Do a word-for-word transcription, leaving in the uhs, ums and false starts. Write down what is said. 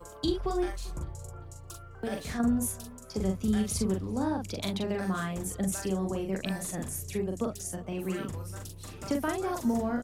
Equally, when it comes to the thieves who would love to enter their minds and steal away their innocence through the books that they read. To find out more